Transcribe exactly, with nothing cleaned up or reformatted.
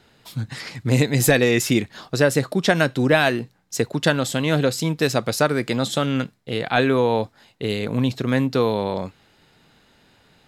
me, me sale decir. O sea, se escucha natural, se escuchan los sonidos de los sintes a pesar de que no son eh, algo, eh, un instrumento